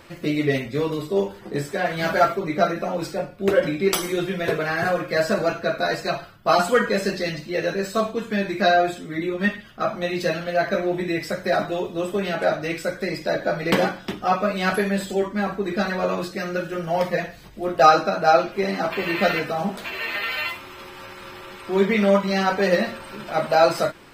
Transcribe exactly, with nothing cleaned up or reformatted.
Piggy bank जो दोस्तों इसका यहाँ पे आपको दिखा देता हूँ, इसका पूरा डिटेल वीडियोस भी मैंने बनाया है और कैसे वर्क करता है, इसका पासवर्ड कैसे चेंज किया जाता है, सब कुछ मैंने दिखाया इस वीडियो में। आप मेरी चैनल में जाकर वो भी देख सकते हैं। आप दो, दोस्तों यहाँ पे आप देख सकते हैं इस टाइप का मिलेगा। आप यहाँ पे मैं शॉर्ट में आपको दिखाने वाला हूँ, इसके अंदर जो नोट है वो डालता डाल के आपको दिखा देता हूँ। कोई भी नोट यहाँ पे है आप डाल सकते